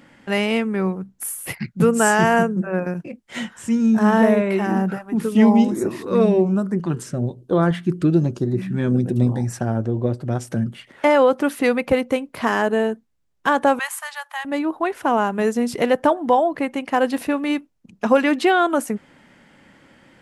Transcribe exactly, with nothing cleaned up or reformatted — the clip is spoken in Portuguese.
Prêmio, do Sim, nada. sim, Ai, velho. cara, é O muito bom filme, esse oh, filme. não tem condição. Eu acho que tudo naquele filme é É muito muito bem bom. pensado. Eu gosto bastante. É outro filme que ele tem cara. Ah, talvez seja até meio ruim falar, mas gente, ele é tão bom que ele tem cara de filme hollywoodiano, assim.